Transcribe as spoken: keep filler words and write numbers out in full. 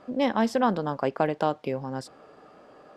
ね、アイスランドなんか行かれたっていうお話。